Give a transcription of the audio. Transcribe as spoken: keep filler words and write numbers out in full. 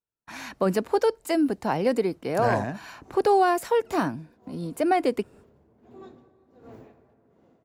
먼저 포도잼부터 알려드릴게요. 네. 포도와 설탕, 이 잼 만들 때